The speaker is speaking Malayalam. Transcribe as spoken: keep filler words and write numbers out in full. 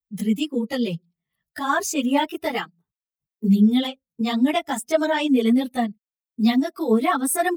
ധൃതി കൂട്ടല്ലേ, കാർ ശരിയാക്കിത്തരാം. നിങ്ങളെ ഞങ്ങളുടെ കസ്റ്റമറായി നിലനിർത്താൻ ഞങ്ങൾക്ക് ഒരവസരം